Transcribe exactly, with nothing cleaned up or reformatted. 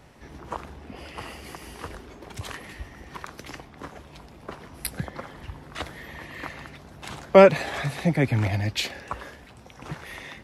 But I think I can manage.